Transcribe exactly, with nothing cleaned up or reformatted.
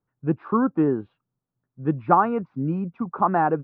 The truth is, the Giants need to come out of